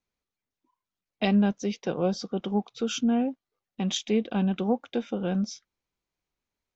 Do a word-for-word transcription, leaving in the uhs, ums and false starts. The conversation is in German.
Ändert sich der äußere Druck zu schnell, entsteht eine Druckdifferenz.